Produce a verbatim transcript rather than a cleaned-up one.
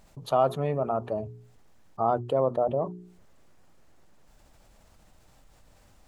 छाछ में ही बनाते हैं। हाँ, क्या बता रहे हो?